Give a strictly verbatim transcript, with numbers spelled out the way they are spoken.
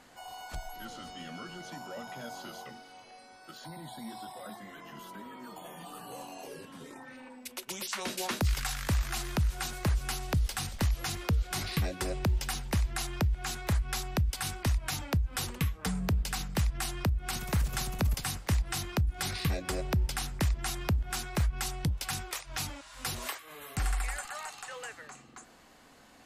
This is the emergency broadcast system. The C D C is advising that you stay in your homes. We shall walk.